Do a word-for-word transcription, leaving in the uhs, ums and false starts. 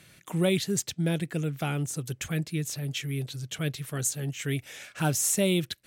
greatest medical advance of the twentieth century into the twenty-first century have saved